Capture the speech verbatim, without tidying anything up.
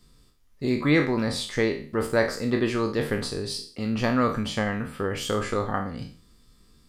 The agreeableness trait reflects individual differences in general concern for social harmony.